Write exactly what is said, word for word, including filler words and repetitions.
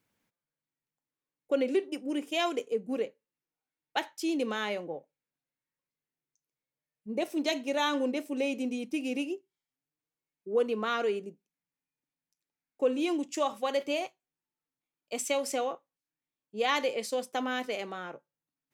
kono liɗɗi ɓuri heewde e gure ɓattiindi maayo ngo. Ndefu jaggiraangu ndefu leydi ndi tigi rigi woni maaro e liɗɗi. Ko liingu coof waɗetee e sew sewo yaade e sos tamaate e maaro.